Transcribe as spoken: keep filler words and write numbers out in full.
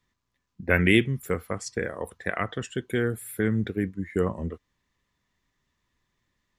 Daneben verfasste er auch Theaterstücke, Filmdrehbücher und